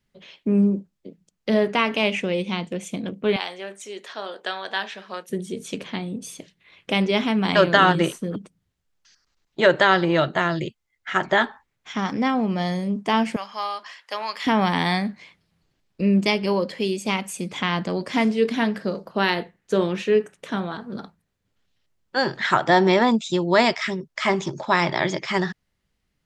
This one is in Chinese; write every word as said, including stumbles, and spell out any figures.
嗯，呃，大概说一下就行了，不然就剧透了。等我到时候自己去看一下，感觉还蛮有有道理，意思的。有道理，有道理。好的，好，那我们到时候等我看完，你再给我推一下其他的。我看剧看可快，总是看完了。嗯，好的，没问题。我也看看挺快的，而且看的。